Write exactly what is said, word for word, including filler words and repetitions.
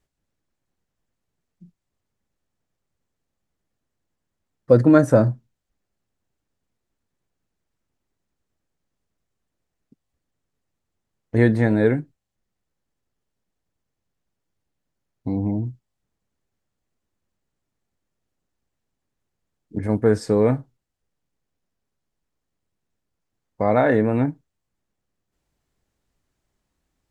Pode começar. Rio de Janeiro. Uhum. João Pessoa. Paraíba, né?